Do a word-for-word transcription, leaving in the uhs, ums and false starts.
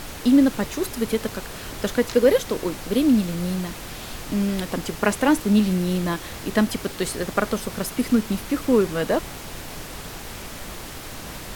именно почувствовать это как... Потому что когда тебе говорят, что ой, время нелинейно, там типа пространство нелинейно, и там типа, то есть это про то, что как раз впихнуть невпихуемое, да,